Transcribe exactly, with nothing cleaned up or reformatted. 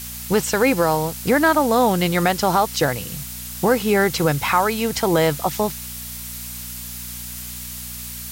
With Cerebral, you're not alone in your mental health journey. We're here to empower you to live a full